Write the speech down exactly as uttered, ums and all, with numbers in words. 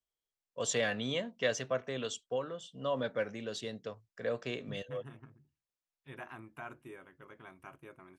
Oceanía, que hace parte de los polos. No, me perdí, lo siento. Creo que me doy. Era Antártida, recuerda que la Antártida también